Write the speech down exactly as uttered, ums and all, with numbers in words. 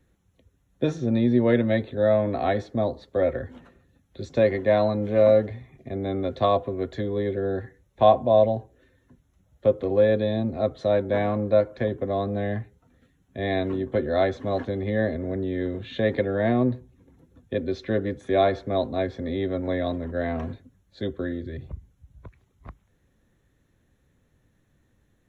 This is an easy way to make your own ice melt spreader. Just take a gallon jug and then the top of a two liter pop bottle. Put the lid in, upside down, duct tape it on there. And you put your ice melt in here, and when you shake it around, it distributes the ice melt nice and evenly on the ground. Super easy.